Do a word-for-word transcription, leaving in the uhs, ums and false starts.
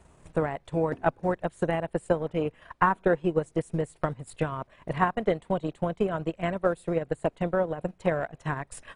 threat toward a Port of Savannah facility after he was dismissed from his job. It happened in twenty twenty on the anniversary of the September eleventh terror attacks.